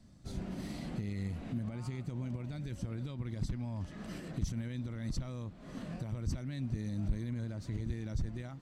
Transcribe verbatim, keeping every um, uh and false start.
Eh, me parece que esto es muy importante, sobre todo porque hacemos, es un evento organizado transversalmente entre gremios de la C G T y de la C T A.